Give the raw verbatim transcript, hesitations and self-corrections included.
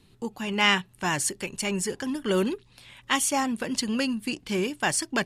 Ukraine và sự cạnh tranh giữa các nước lớn, a sê an vẫn chứng minh vị thế và sức bật